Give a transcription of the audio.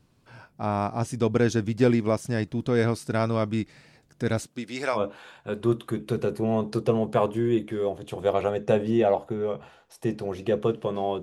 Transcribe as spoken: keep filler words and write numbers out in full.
A asi dobre, že videli vlastne aj túto jeho stranu, aby teraz by vyhral. D'autres que toi, t'as totalement perdu et que en fait, tu reverras jamais de ta vie alors que c'était ton gigapote pendant